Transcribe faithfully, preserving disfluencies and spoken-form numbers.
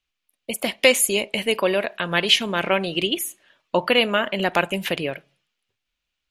Esta especie es de color amarillo marrón y gris o crema en la parte inferior.